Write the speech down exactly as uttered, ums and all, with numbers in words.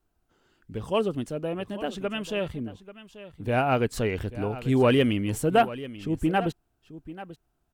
בכל זאת מצד האמת נדע שגם הם שייכים לו. והארץ שייכת לו כי הוא על ימים יסדה, שהוא פינה